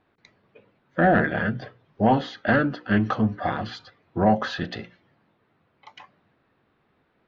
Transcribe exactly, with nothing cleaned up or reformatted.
Fairyland was and encompassed Rock City.